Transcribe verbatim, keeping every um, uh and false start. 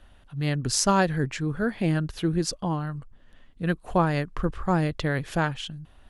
A man beside her drew her hand through his arm in a quiet, proprietary fashion.